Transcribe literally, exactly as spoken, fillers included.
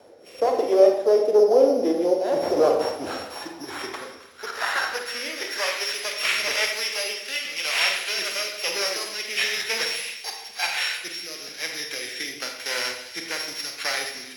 thought that you x-rayed a wound in your astronaut. What happened to you? It's like, this is like an everyday thing, you know, I'm doing about something I'm not making really good. It's not an everyday thing, but uh, it doesn't surprise me.